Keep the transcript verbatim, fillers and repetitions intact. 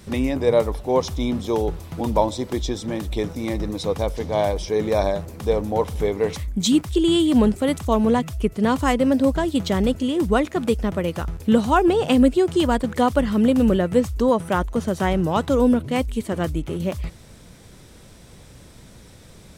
नहीं है। There are of course teams जो उन बाउंसी पिचेस में खेलती हैं जिनमें साउथ अफ्रीका है, ऑस्ट्रेलिया है, दे आर मोर फेवरेट्स। जीत के लिए ये मुनफरिद फार्मूला कितना फायदेमंद होगा ये जानने के लिए वर्ल्ड कप देखना पड़ेगा। लाहौर में अहमदियों की इबादतगाह पर हमले में मुलव्विस दो अफराद को सजाए मौत और उम्र कैद की सजा दी गई है।